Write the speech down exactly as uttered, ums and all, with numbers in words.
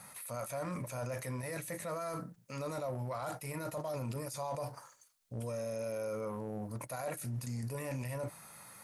فاهم. فلكن هي الفكرة بقى ان انا لو قعدت هنا طبعا الدنيا صعبة و... وانت عارف الدنيا اللي هنا